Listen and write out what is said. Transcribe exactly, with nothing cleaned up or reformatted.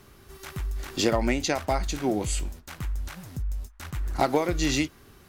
Geralmente é a parte do osso. Agora digite